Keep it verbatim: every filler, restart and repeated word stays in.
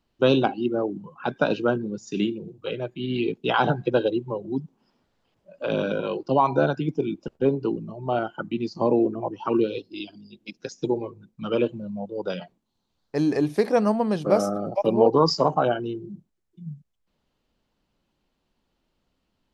باقي اللعيبه وحتى اشباه الممثلين، وبقينا في في عالم كده غريب موجود. آه، وطبعا ده نتيجه الترند، وان هم حابين يظهروا، وان هم بيحاولوا يعني يتكسبوا م- مبالغ من الموضوع ده يعني. ال- الفكره ان هم مش ف- بس بيظهروا. فالموضوع الصراحه يعني